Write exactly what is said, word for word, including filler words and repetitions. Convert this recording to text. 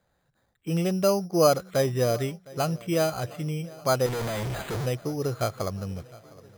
इंलेन्डआव गुवार रायजोआरि लांथिया आसिनि बादायलायनाय जोबनायखौ रोखा खालामदोंमोन।